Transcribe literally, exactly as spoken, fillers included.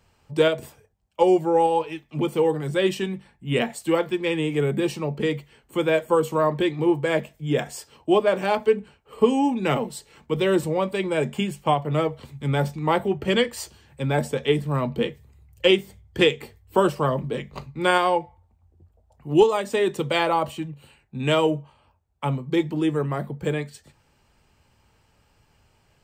depth overall with the organization? Yes. Do I think they need to get an additional pick for that first round pick? Move back? Yes. Will that happen? Who knows? But there is one thing that keeps popping up, and that's Michael Penix, and that's the eighth round pick. Eighth pick. First round pick. Now, will I say it's a bad option? No. I'm a big believer in Michael Penix.